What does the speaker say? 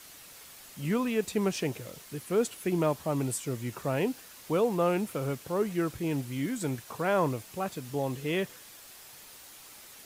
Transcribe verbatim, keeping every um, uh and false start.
Yulia Tymoshenko, the first female Prime Minister of Ukraine, well known for her pro-European views and crown of plaited blonde hair,